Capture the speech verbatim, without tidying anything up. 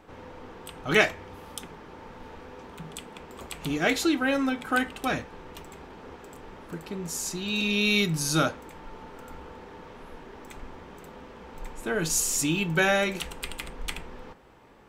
Okay. He actually ran the correct way. Freaking seeds. Is there a seed bag?